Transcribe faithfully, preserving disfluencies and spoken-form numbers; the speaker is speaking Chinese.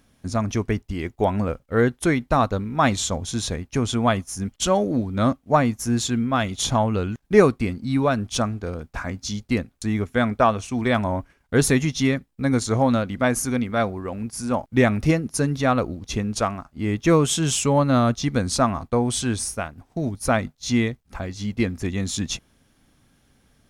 上就被跌光了，而最大的卖手是谁？就是外资。周五呢，外资是卖超了 六点一万张的台积电，是一个非常大的数量哦。而谁去接？那个时候呢，礼拜四跟礼拜五融资哦，两天增加了五千张啊，也就是说呢，基本上啊都是散户在接台积电这件事情。